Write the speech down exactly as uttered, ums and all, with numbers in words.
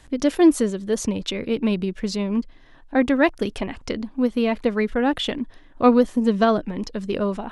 The differences of this nature, it may be presumed, are directly connected with the act of reproduction, or with the development of the ova.